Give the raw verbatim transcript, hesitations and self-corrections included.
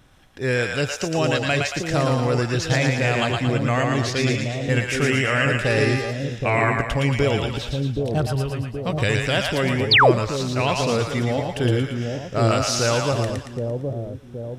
Uh, that's the one that makes the cone where they just hang down like you would normally see in a tree or in a cave or between buildings. Absolutely. Okay, so that's where you want to also, if you want to, uh, sell the